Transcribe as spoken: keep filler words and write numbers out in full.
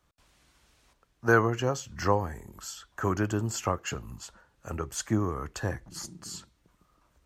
There were just drawings, coded instructions, and obscure texts.